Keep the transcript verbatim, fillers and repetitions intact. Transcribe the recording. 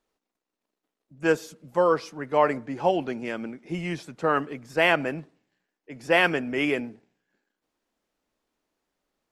this verse regarding beholding Him, and he used the term examine, examine me, and